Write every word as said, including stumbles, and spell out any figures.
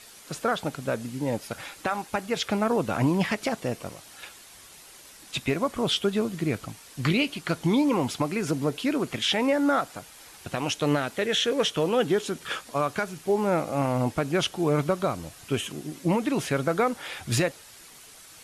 Это страшно, когда объединяются. Там поддержка народа, они не хотят этого. Теперь вопрос, что делать грекам? Греки как минимум смогли заблокировать решение НАТО. Потому что НАТО решило, что оно держит, оказывает полную поддержку Эрдогану. То есть умудрился Эрдоган взять